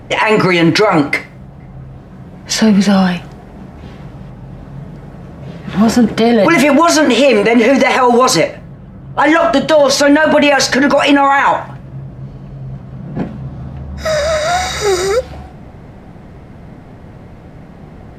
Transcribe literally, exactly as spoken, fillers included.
Angry and drunk. So was I. It wasn't Dylan. Well, if it wasn't him, then who the hell was it? I locked the door so nobody else could have got in or out.